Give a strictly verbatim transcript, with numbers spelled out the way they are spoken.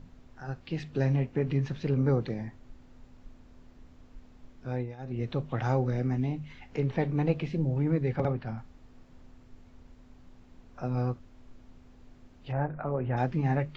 आ, किस प्लेनेट पे दिन सबसे लंबे होते हैं? आ, यार ये तो पढ़ा हुआ है मैंने. इनफैक्ट मैंने किसी मूवी में देखा भी था. आ, यार अब याद नहीं आ रहा.